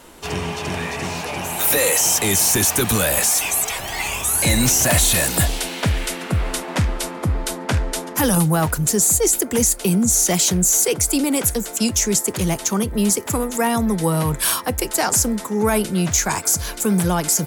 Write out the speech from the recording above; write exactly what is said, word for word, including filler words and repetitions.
This is Sister Bliss, Sister Bliss in session. Hello and welcome to Sister Bliss in Session, sixty minutes of futuristic electronic music from around the world. I picked out some great new tracks from the likes of